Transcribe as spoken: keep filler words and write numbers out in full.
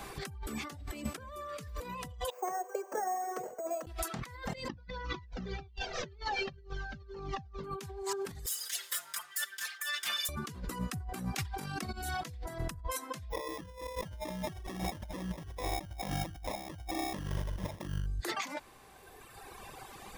Happy birthday, happy birthday, happy birthday to you.